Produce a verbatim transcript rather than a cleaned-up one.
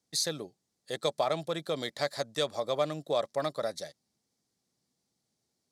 ସେଲୁ ଏକ ପାରମ୍ପରିକ ମିଠା ଖାଦ୍ୟ ଭଗବାନଙ୍କୁ ଅର୍ପଣ କରାଯାଏ।